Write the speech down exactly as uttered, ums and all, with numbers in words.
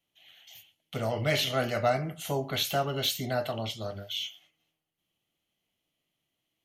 Però el més rellevant fou que estava destinat a les dones.